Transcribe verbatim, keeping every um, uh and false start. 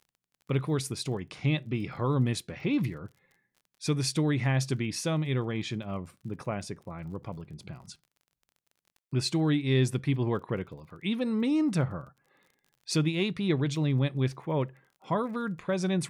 But of course, the story can't be her misbehavior, so the story has to be some iteration of the classic line, Republicans pounce. The story is the people who are critical of her, even mean to her. So the A P originally went with, quote, Harvard president's